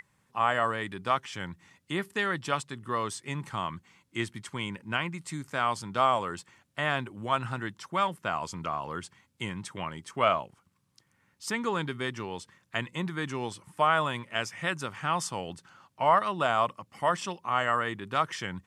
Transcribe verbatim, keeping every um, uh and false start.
I R A deduction if their adjusted gross income is between ninety-two thousand dollars and one hundred twelve thousand dollars in twenty twelve. Single individuals and individuals filing as heads of households are allowed a partial I R A deduction